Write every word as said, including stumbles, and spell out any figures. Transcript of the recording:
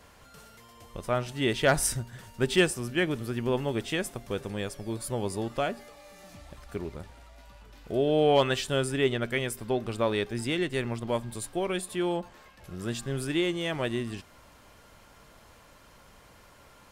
Пацан, жди, я сейчас до честов сбегаю. Там, кстати, было много честов, поэтому я смогу их снова залутать. Это круто. О, ночное зрение. Наконец-то долго ждал я это зелье. Теперь можно бафнуться скоростью, с ночным зрением, одеть...